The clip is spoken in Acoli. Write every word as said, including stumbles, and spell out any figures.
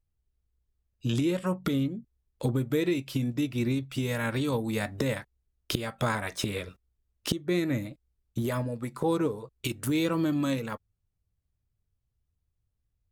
Lyeto piny obebedo i kin digiri pyera aryo wiye adek ki apar acel. Ki bene yamo bikodo i dwiro me mail